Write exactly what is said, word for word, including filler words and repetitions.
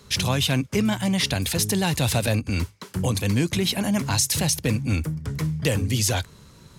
Sträuchern immer eine standfeste Leiter verwenden und wenn möglich an einem Ast festbinden. Denn wie sagt